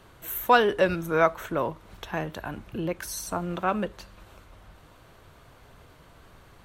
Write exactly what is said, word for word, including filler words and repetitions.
Voll im Workflow, teilte Alexandra mit.